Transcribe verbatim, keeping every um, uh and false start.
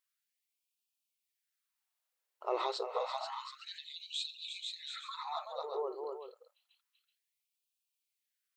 على حسب على حسب هو